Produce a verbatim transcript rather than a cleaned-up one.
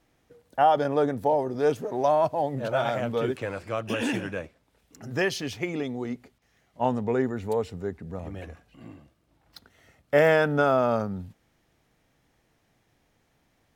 I've been looking forward to this for a long time, and I have buddy. too, Kenneth. God bless you today. This is Healing Week on the Believer's Voice of Victory broadcast. Amen. And um,